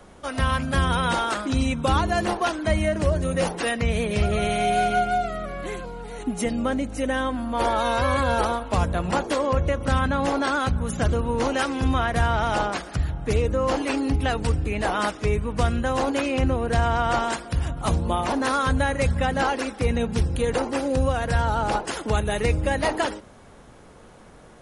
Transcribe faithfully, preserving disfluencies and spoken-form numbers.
నాన్న ఈ బాధలు బందయ్యే రోజు తెస్తనే జన్మనిచ్చిన అమ్మా పాటమ్మ తోటే ప్రాణం నాకు చదువులమ్మరా పేదోళ్ళింట్ల పుట్టిన పేగు బంధం నేనురా అమ్మా నాన్న రెక్కలాడితేనే బుక్కెడు బూవరా వాళ్ళ రెక్కల